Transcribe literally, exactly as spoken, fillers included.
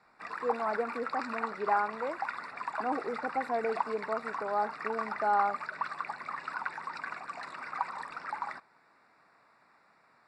que no hayan fiestas muy grandes. Nos gusta pasar el tiempo así todas juntas.